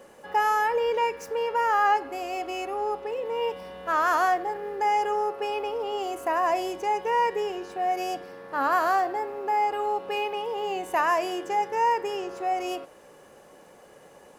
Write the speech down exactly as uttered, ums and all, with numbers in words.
कालीलक्ष्मी Vagdevi रूपिणी Anand रूपिणी Sai Jagadishwari Anand रूपिणी Sai Jagadishwari.